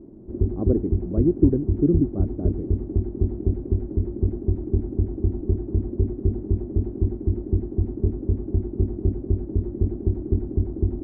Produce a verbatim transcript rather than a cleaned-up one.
அவர்கள் பயத்துடன் திரும்பி பார்த்தார்கள்.